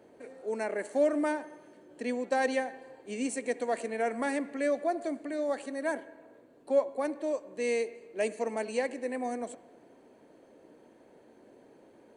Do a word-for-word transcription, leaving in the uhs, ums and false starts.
Una reforma tributaria y dice que esto va a generar más empleo. ¿Cuánto empleo va a generar? ¿Cuánto de la informalidad que tenemos en nosotros?